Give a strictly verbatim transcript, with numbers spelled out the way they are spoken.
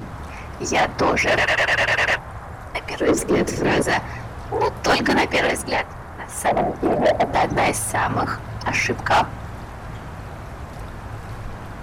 Я тоже. На первый взгляд фраза, ну только на первый взгляд. На самом деле это одна из самых ошибок